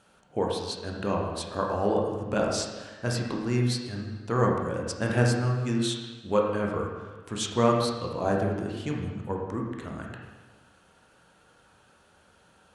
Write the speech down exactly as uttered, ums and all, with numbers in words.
Horses and dogs are all of the best, as he believes in thoroughbreds and has no use whatever for scrubs of either the human or brute kind.